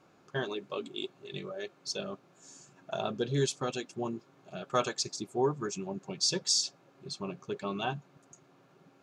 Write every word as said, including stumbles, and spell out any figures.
apparently buggy anyway. So, uh, but here's project one, uh, Project sixty-four version one point six. Just want to click on that.